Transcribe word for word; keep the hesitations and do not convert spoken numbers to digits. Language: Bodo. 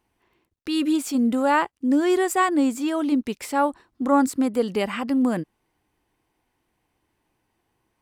पि भि सिन्धुआ नैरोजा नैजि अलिम्पिक्सआव ब्र'न्ज मेडेल देरहादोंमोन।